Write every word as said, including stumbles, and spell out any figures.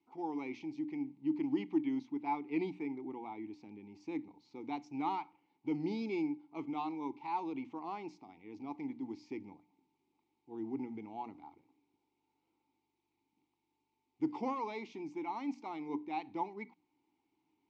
correlations you can, you can reproduce without anything that would allow you to send any signals. So that's not the meaning of non-locality for Einstein. It has nothing to do with signaling, or he wouldn't have been on about it. The correlations that Einstein looked at don't require.